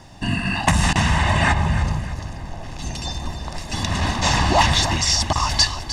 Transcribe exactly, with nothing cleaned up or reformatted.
Watch this spot.